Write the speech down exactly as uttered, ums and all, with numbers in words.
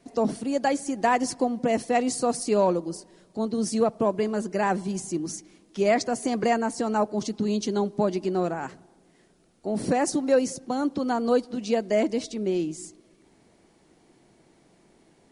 ortografia das cidades, como preferem os sociólogos, conduziu a problemas gravíssimos que esta Assembleia Nacional Constituinte não pode ignorar. Confesso o meu espanto na noite do dia dez deste mês.